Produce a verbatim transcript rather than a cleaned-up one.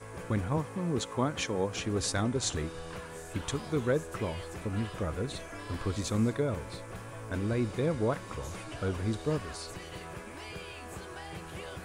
When Hoffmann was quite sure she was sound asleep, he took the red cloth from his brothers and put it on the girls, and laid their white cloth over his brothers.